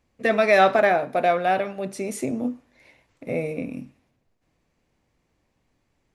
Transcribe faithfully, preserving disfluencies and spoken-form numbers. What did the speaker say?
Tema que da para, para hablar muchísimo. Eh,